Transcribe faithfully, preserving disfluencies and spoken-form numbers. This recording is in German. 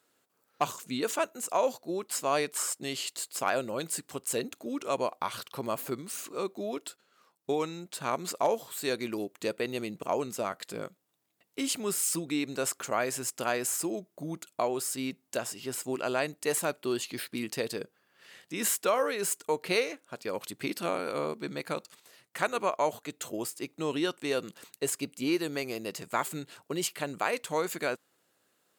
Ach, wir fanden es auch gut. Zwar jetzt nicht zweiundneunzig Prozent gut, aber acht Komma fünf äh, gut. Und haben es auch sehr gelobt. Der Benjamin Braun sagte: Ich muss zugeben, dass Crysis drei so gut aussieht, dass ich es wohl allein deshalb durchgespielt hätte. Die Story ist okay, hat ja auch die Petra äh, bemeckert, kann aber auch getrost ignoriert werden. Es gibt jede Menge nette Waffen und ich kann weit häufiger